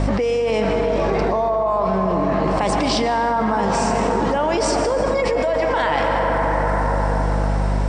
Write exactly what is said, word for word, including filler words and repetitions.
B, oh, faz pijamas. Então isso tudo me ajudou demais.